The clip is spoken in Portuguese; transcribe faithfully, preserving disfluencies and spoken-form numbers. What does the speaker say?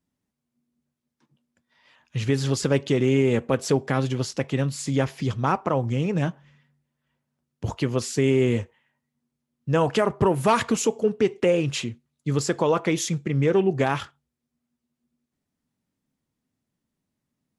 Às vezes você vai querer, pode ser o caso de você estar querendo se afirmar para alguém, né? Porque você, não, eu quero provar que eu sou competente. E você coloca isso em primeiro lugar.